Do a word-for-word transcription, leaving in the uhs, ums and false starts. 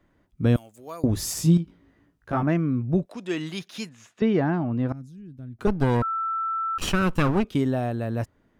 Ben, on voit aussi quand même beaucoup de liquidité. Hein? On est rendu dans le cas de Berkshire Hathaway, qui est la, la, la